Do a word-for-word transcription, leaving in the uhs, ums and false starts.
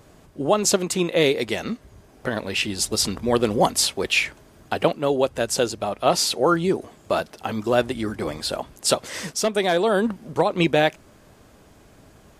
one seventeen A again. Apparently she's listened more than once, which I don't know what that says about us or you, but I'm glad that you were doing so. So, something I learned brought me back